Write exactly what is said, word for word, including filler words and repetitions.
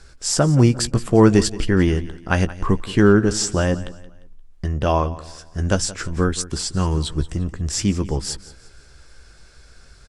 Some weeks before this period, I had procured a sled and dogs, and thus traversed the snows with inconceivable speed.